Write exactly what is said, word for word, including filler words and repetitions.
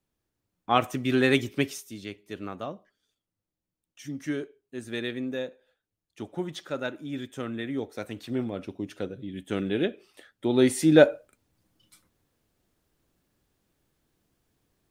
artı birlere gitmek isteyecektir Nadal. Çünkü Zverev'in de Djokovic kadar iyi returnleri yok. Zaten kimin var Djokovic kadar iyi returnleri? Dolayısıyla